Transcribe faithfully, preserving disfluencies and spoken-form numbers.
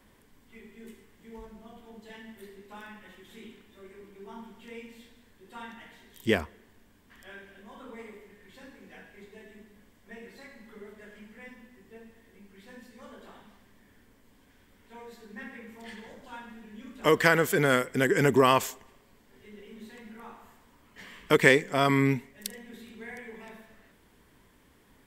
You, you, you are not content with the time as you see, so you, you want to change the time axis. Yeah. And another way of representing that is that you make a second curve that, represent, that represents the other time. So it's the mapping from the old time to the new time. Oh, kind of in a, in a, in a graph. In the, in the same graph. Okay. Um,